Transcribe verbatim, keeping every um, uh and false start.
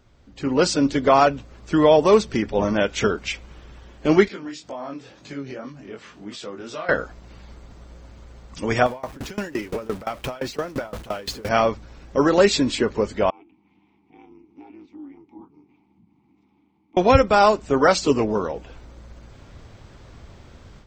to listen to God through all those people in that church. And we can respond to Him if we so desire. We have opportunity, whether baptized or unbaptized, to have a relationship with God. And that is very important. But what about the rest of the world?